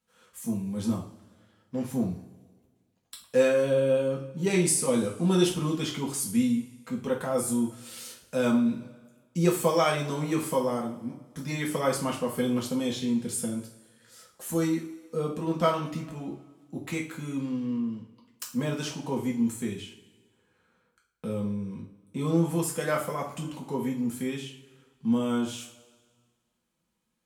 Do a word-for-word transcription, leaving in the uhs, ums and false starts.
Fumo, mas não. Não fumo. Uh, e é isso, olha, uma das perguntas que eu recebi, que por acaso um, ia falar e não ia falar, poderia falar isso mais para a frente, mas também achei interessante, que foi uh, perguntaram-me tipo o que é que hum, merdas que o Covid me fez. Um, eu não vou se calhar falar tudo que o Covid me fez, mas